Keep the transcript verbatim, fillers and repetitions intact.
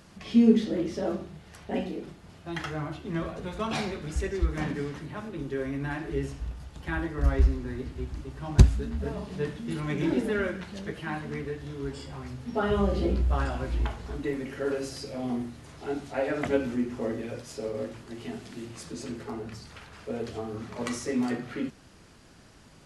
hugely. So thank you. Thank you very much. You know, there's one thing that we said we were going to do, which we haven't been doing, and that is categorizing the, the, the comments that, that, that people are making. Is there a, a category that you would... Um, Biology. Biology. I'm David Curtis. Um, I'm, I haven't read the report yet, so I, I can't make specific comments. But um, I'll just say my pre